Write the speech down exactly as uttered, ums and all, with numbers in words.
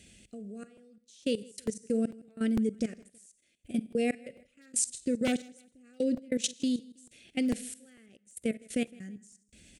A wild chase was going on in the depths, and where it passed the rushes bowed their sheaves, and the flags their fans.